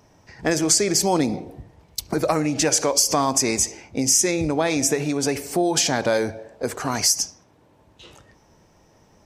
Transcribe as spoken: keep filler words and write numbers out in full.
And as we'll see this morning, we've only just got started in seeing the ways that he was a foreshadow of Christ.